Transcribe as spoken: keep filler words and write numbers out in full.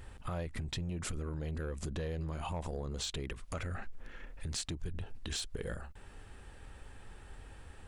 I continued for the remainder of the day in my hovel in a state of utter and stupid despair.